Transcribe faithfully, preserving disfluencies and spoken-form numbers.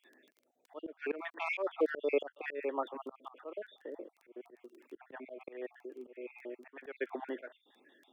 Bueno, yo me encargo hace más o menos dos horas, ¿eh? Digamos, de, de, de medios de comunicación.